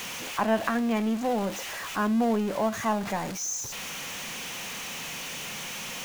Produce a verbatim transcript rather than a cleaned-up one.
ar yr angen i fod a mwy o uchelgais.